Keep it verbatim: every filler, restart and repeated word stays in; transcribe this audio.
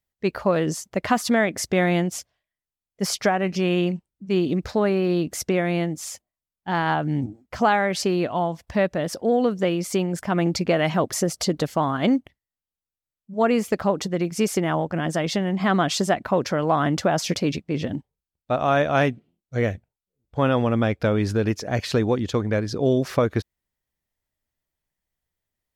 because the customer experience, the strategy, the employee experience, um, clarity of purpose, all of these things coming together helps us to define what is the culture that exists in our organisation and how much does that culture align to our strategic vision. I, I okay. Point I want to make though is that it's actually what you're talking about is all focused